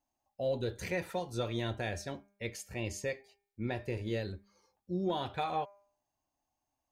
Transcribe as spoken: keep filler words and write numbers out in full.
ont de très fortes orientations extrinsèques matérielles ou encore